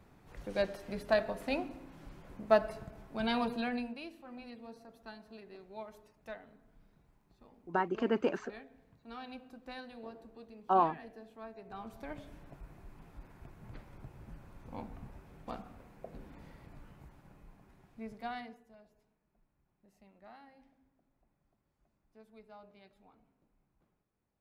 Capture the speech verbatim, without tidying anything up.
to get this type of thing. But when I was learning this, for me this was substantially the worst term. So وبعد كده تقفل. So now I need to tell you what to put in here. Oh. I just write it downstairs. Oh, well. This guy is just the same guy, just without the x one.